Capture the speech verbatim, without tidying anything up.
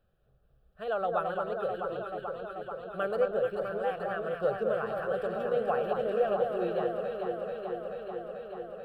ให้เราระวังแล้วมันไม่เกิดขึ้นมันไม่ได้เกิดขึ้นครั้งแรกนะมันเกิดขึ้นมาหลายครั้งแล้วจนที่ไม่ไหวที่จะเรียกเราคุยเนี่ย